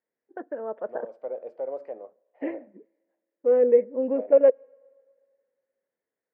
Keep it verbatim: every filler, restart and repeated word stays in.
No va a pasar. No, espere- esperemos que no. Vale, un gusto Bueno. hablar.